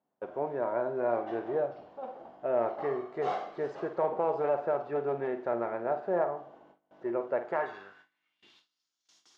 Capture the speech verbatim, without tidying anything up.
Réponds, il n'y a rien à me dire. Alors, qu'est-ce que t'en penses de l'affaire Dieudonné? T'en as rien à faire, hein. T'es dans ta cage.